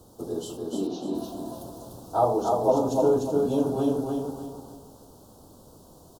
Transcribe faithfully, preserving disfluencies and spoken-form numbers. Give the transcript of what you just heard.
this issue. I was opposed to it to begin with.